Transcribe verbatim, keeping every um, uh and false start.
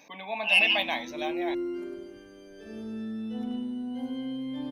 คุณนึกว่ามันจะไม่ไปไหนซะแล้วเนี่ย